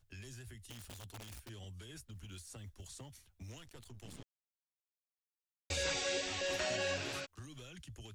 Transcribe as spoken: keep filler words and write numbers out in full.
Les effectifs sont en effet en baisse de plus de cinq pour cent, moins quatre pour cent. Global qui pourrait